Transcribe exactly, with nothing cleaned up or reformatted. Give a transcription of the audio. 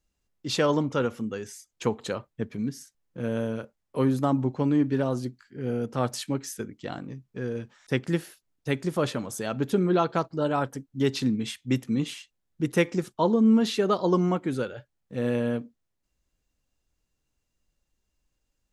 işe alım tarafındayız çokça hepimiz. Ee, o yüzden bu konuyu birazcık e, tartışmak istedik yani. E, teklif teklif aşaması ya. Bütün mülakatlar artık geçilmiş, bitmiş. Bir teklif alınmış ya da alınmak üzere. Ee,